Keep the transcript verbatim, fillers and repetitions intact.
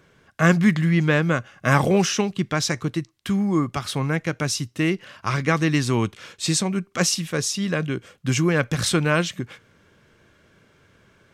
Imbu de lui-même, un ronchon qui passe à côté de tout euh, par son incapacité à regarder les autres. C'est sans doute pas si facile hein, de, de jouer un personnage que...